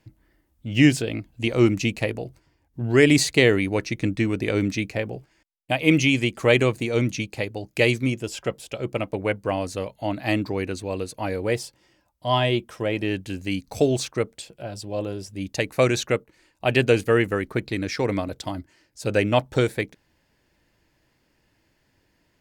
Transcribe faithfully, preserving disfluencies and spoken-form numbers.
using the O M G cable. Really scary what you can do with the O M G cable. Now, M G, the creator of the O M G cable, gave me the scripts to open up a web browser on Android as well as iOS. I created the call script as well as the take photo script. I did those very, very quickly in a short amount of time, so they're not perfect.